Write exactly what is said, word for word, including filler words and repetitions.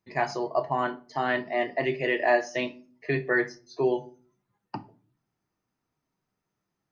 Newcastle upon Tyne and educated at Saint Cuthbert's School.